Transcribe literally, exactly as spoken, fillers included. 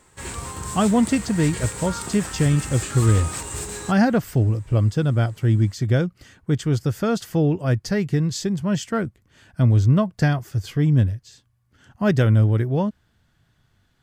I want it to be a positive change of career. I had a fall at Plumpton about three weeks ago, which was the first fall I'd taken since my stroke, and was knocked out for three minutes. I don't know what it was.